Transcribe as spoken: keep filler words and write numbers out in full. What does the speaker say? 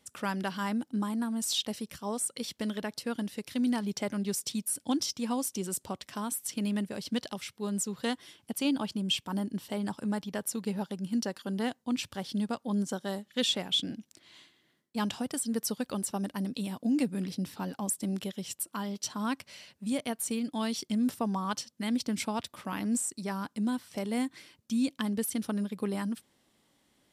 Crime daheim. Mein Name ist Steffi Kraus. Ich bin Redakteurin für Kriminalität und Justiz und die Host dieses Podcasts. Hier nehmen wir euch mit auf Spurensuche, erzählen euch neben spannenden Fällen auch immer die dazugehörigen Hintergründe und sprechen über unsere Recherchen. Ja, und heute sind wir zurück und zwar mit einem eher ungewöhnlichen Fall aus dem Gerichtsalltag. Wir erzählen euch im Format, nämlich den Short Crimes, ja immer Fälle, die ein bisschen von den regulären